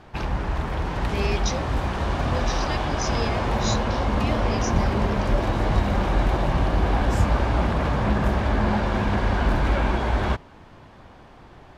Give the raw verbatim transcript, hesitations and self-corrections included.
De hecho, muchos la consideran un suburbio de esta última.